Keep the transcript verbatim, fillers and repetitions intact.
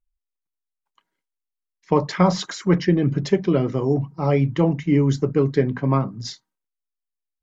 For task switching in particular, though, I don't use the built-in commands.